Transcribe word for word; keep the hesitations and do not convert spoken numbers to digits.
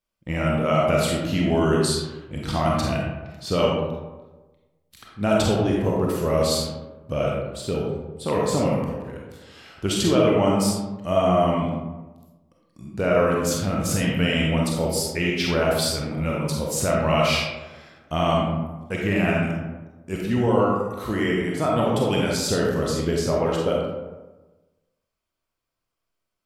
And uh, that's through keywords and content. So not totally appropriate for us, but still sort of somewhat appropriate. There's two other ones um, that are in kind of the same vein. One's called Ahrefs and another one's called SEMrush. Um, again, if you are creating, it's not no, totally necessary for S E O-based sellers, but